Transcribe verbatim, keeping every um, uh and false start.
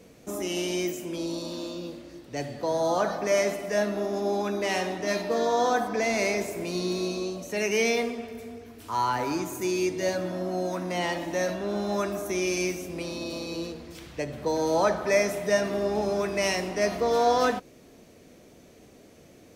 says me. The God bless the moon and the God bless me. Say it again. I see the moon and the moon sees me. The God bless the moon and the God